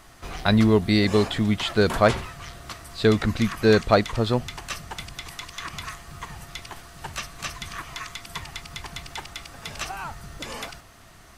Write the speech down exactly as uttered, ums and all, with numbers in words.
and you will be able to reach the pipe. So complete the pipe puzzle.